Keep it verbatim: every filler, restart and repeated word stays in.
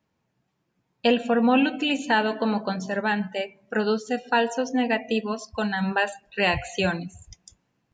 El formol utilizado como conservante produce falsos negativos con ambas reacciones.